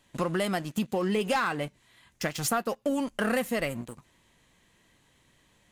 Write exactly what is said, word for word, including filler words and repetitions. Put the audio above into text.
un problema di tipo legale, cioè c'è stato un referendum.